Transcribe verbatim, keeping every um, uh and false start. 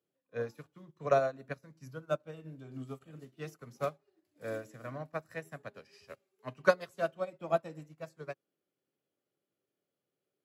Euh, surtout pour la, les personnes qui se donnent la peine de nous offrir des pièces comme ça. Euh, c'est vraiment pas très sympatoche. En tout cas, merci à toi et tu auras ta dédicace le vingt.